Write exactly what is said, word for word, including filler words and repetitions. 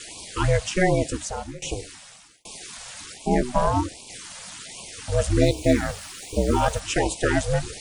Your chariots of salvation. Your fall was made bare. The rods of chastisement